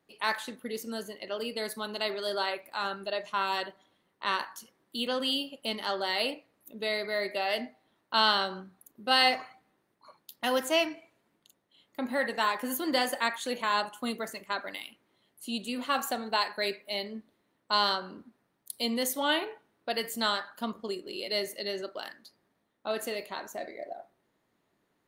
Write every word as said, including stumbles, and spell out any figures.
actually produce some of those in Italy. There's one that I really like um, that I've had at Italy in L A. Very, very good. Um, but I would say compared to that, because this one does actually have twenty percent Cabernet. So you do have some of that grape in um, in this wine, but it's not completely. It is, it is a blend. I would say the Cab's heavier though.